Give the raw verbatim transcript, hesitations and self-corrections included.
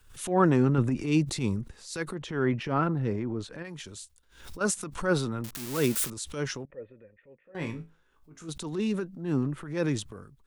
Forenoon of the eighteenth, Secretary John Hay was anxious lest the president be late for the special presidential train, which was to leave at noon for Gettysburg.